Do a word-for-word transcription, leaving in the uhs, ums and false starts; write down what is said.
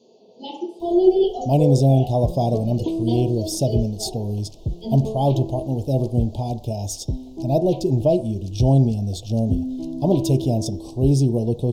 My name is Aaron Califato, and I'm the creator of seven minute Stories. I'm proud to partner with Evergreen Podcasts, and I'd like to invite you to join me on this journey. I'm going to take you on some crazy roller coaster